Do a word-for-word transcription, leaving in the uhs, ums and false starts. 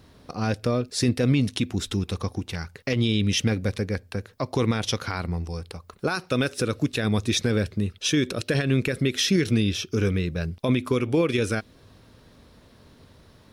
által szinte mind kipusztultak a kutyák. Enyéim is megbetegedtek, akkor már csak hárman voltak. Láttam egyszer a kutyámat is nevetni, sőt a tehenünket még sírni is örömében. Amikor borjazás